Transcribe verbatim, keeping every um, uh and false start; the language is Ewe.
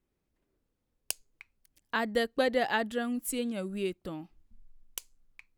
Ade kpe ɖe adre ŋutie nye wuietɔ̃.